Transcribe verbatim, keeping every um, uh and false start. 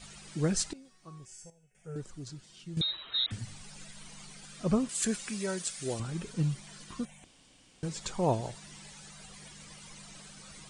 Resting on the solid earth was a human, about fifty yards wide and as tall.